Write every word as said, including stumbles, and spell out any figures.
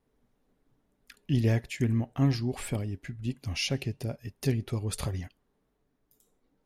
Il est actuellement un jour férié public dans chaque État et territoire australien.